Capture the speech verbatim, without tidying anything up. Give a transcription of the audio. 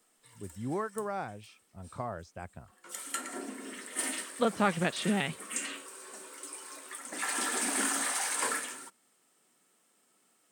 with your garage on cars dot com. Let's talk about Shanae.